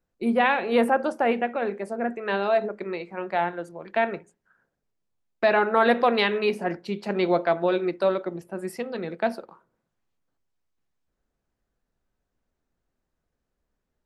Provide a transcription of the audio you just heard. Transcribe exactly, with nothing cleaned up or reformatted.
Y ya, y esa tostadita con el queso gratinado es lo que me dijeron que eran los volcanes. Pero no le ponían ni salchicha, ni guacamole, ni todo lo que me estás diciendo, ni el caso.